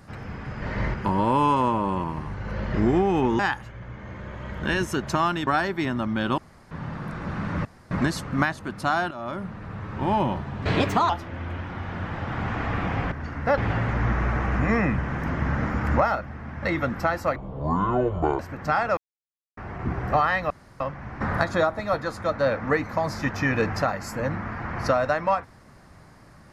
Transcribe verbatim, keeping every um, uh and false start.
Oh, ooh, that. There's the tiny gravy in the middle. And this mashed potato. Oh, it's hot. That, mmm. Wow, it even tastes like real mashed potato. Oh, hang on. Actually, I think I just got the reconstituted taste then. So they might